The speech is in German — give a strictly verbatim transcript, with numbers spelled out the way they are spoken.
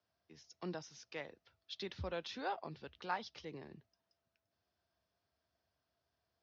ist und das ist gelb, steht vor der Tür und wird gleich klingeln.